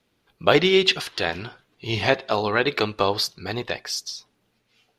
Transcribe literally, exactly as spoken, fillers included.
By the age of ten, he had already composed many texts.